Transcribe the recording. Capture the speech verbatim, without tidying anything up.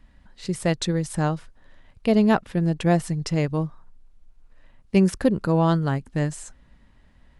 she said to herself, getting up from the dressing table. Things couldn't go on like this.